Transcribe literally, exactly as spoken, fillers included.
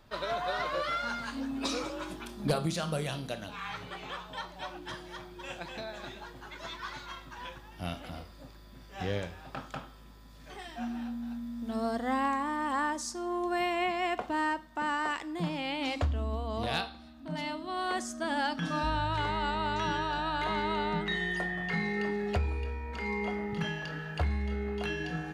Nggak bisa bayangkan aku. Ya. Nora suwe bapak nedo ya. Lewos teko